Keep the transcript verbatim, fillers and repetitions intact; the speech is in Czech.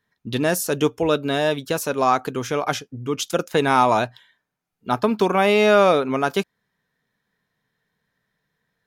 Dnes dopoledne Vítěz Sedlák došel až do čtvrtfinále. Na tom turnaji, na těch